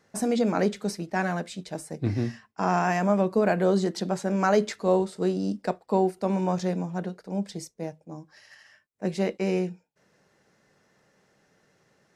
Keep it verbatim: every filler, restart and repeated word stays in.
se mi, že maličko svítá na lepší časy. Mm-hmm. A já mám velkou radost, že třeba jsem maličkou svojí kapkou v tom moři mohla do, k tomu přispět. No. Takže i